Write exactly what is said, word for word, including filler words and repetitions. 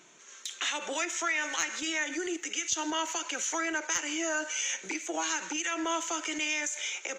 her boyfriend like, yeah, you need to get your motherfucking friend up out of here before I beat her motherfucking ass and